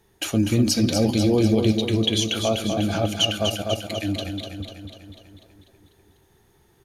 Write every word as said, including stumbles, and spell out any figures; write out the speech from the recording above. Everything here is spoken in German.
Von Vincent Auriol wurde die Todesstrafe in eine Haftstrafe abgeändert.